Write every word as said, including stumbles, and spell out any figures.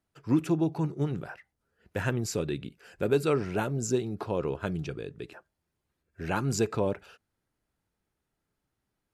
روتو بکن اونور. به همین سادگی. و بذار رمز این کار رو همینجا بهت بگم. رمز کار